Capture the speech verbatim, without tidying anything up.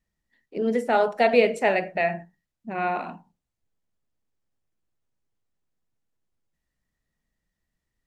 मुझे साउथ का भी अच्छा लगता है। हाँ।